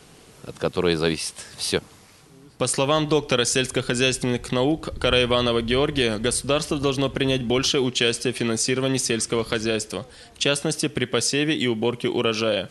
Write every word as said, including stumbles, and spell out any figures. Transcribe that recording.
от которой зависит все. По словам доктора сельскохозяйственных наук Караиванова Георгия, государство должно принять большее участие в финансировании сельского хозяйства, в частности при посеве и уборке урожая.